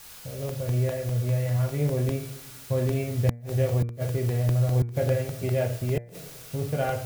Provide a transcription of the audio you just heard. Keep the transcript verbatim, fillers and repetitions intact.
चलो बढ़िया है बढ़िया। यहाँ भी होली होली दहन जब होलिका की दहन मतलब होलिका दहन की जाती है उस रात